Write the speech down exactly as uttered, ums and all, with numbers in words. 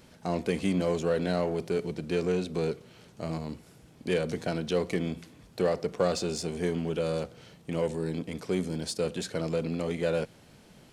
I don't think he knows right now what the what the deal is, but um, yeah, I've been kind of joking throughout the process of him with uh, you know, over in, in Cleveland and stuff, just kind of let him know you gotta